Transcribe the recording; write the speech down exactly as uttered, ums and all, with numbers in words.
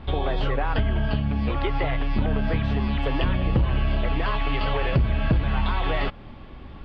pull that shit out of you and get that motivation to not give and not be a quitter.